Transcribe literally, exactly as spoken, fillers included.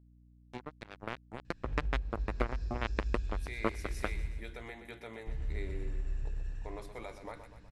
Sí, sí, sí. Yo también, yo también eh, conozco las Mac.